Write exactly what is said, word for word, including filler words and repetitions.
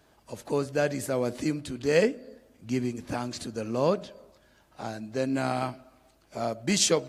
Of course, that is our theme today, giving thanks to the Lord. And then uh, uh, Bishop